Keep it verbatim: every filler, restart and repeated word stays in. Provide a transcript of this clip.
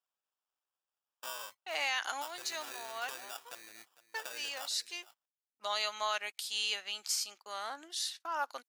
É, aonde eu moro, nunca vi, acho que... Bom, eu moro aqui há vinte e cinco anos. Fala quanto